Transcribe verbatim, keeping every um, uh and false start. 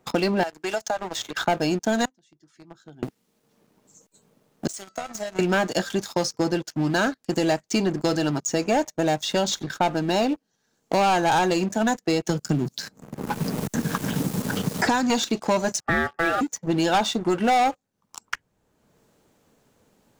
יכולים להגביל אותנו בשליחה באינטרנט או שיתופים אחרים. בסרטון זה נלמד איך לדחוס גודל תמונה כדי להקטין את גודל המצגת ולאפשר שליחה במייל או העלאה לאינטרנט ביתר קלות. כאן יש לי קובץ ונראה שגודלו